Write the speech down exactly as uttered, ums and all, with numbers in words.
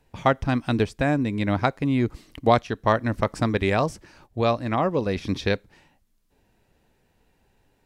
a hard time understanding, you know, how can you watch your partner fuck somebody else? Well, in our relationship,